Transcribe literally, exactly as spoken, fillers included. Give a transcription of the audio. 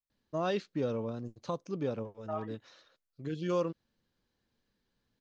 Naif bir araba, hani tatlı bir araba, hani böyle gözü yormuyor.